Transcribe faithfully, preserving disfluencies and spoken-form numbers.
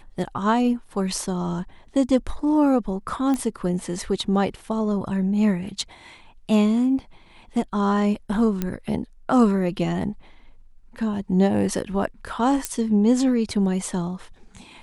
that I foresaw the deplorable consequences which might follow our marriage, and that I, over and over again, God knows at what cost of misery to myself,